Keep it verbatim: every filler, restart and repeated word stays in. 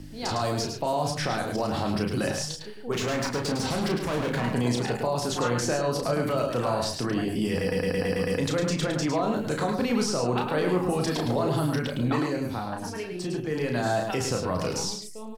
Times Fast Track one hundred list, which ranks Britain's one hundred private companies with the fastest growing sales over the last three years. In twenty twenty-one, the company was sold for a reported one hundred million pounds to the billionaire Issa Brothers.